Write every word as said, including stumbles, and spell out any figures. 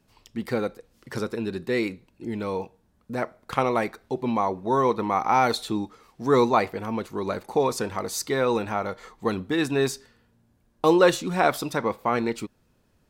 because at the, because at the end of the day, you know, that kind of like opened my world and my eyes to real life and how much real life costs and how to scale and how to run business. Unless you have some type of financial